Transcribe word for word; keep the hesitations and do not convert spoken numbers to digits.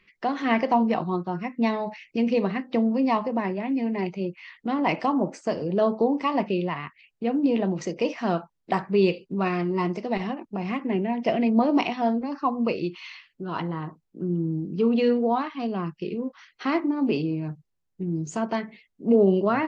có hai cái tông giọng hoàn toàn khác nhau, nhưng khi mà hát chung với nhau cái bài Giá Như này thì nó lại có một sự lôi cuốn khá là kỳ lạ, giống như là một sự kết hợp đặc biệt, và làm cho cái bài hát bài hát này nó trở nên mới mẻ hơn, nó không bị gọi là um, du dương quá, hay là kiểu hát nó bị um, sao ta, buồn quá.